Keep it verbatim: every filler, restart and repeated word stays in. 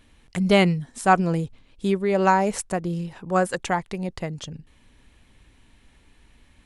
And then, suddenly, he realized that he was attracting attention.